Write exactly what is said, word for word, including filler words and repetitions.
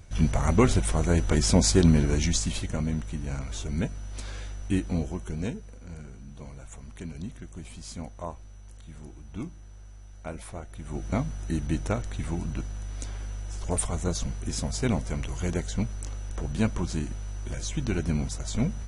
une parabole, cette phrase-là n'est pas essentielle, mais elle va justifier quand même qu'il y a un sommet. Et on reconnaît euh, dans la forme canonique le coefficient A qui vaut deux, alpha qui vaut un et bêta qui vaut deux. Ces trois phrases-là sont essentielles en termes de rédaction pour bien poser la suite de la démonstration.